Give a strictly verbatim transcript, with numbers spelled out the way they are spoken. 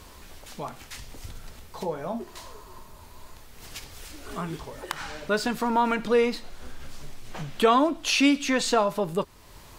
What? Coil. Uncoil. Listen for a moment, please. Don't cheat yourself of the